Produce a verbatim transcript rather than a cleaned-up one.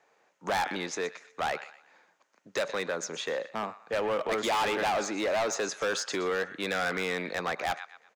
rap music, like definitely done some shit. Oh, yeah, what, like Yachty, that was yeah, that was his first tour. You know what I mean? And like after